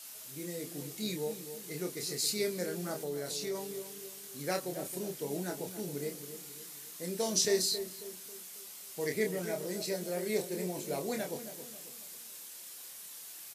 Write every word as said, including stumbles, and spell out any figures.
viene de cultivo, es lo que se siembra en una población y da como fruto una costumbre. Entonces, por ejemplo, en la provincia de Entre Ríos tenemos la buena costumbre